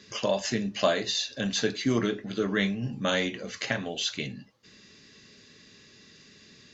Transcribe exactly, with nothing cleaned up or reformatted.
cloth in place and secured it with a ring made of camel skin.